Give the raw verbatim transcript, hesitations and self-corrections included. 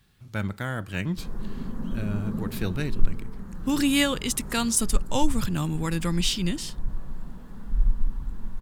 bij elkaar brengt, uh, wordt veel beter, denk ik. Hoe reëel is de kans dat we overgenomen worden door machines?